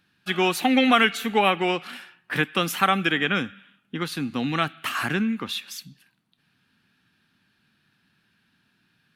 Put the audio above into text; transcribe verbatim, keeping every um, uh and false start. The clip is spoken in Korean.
가지고 성공만을 추구하고 그랬던 사람들에게는 이것은 너무나 다른 것이었습니다.